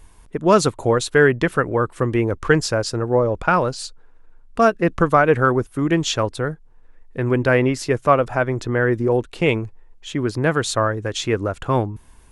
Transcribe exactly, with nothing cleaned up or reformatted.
It was, of course, very different work from being a princess in a royal palace, but it provided her with food and shelter, and when Dionysia thought of having to marry the old king, she was never sorry that she had left home.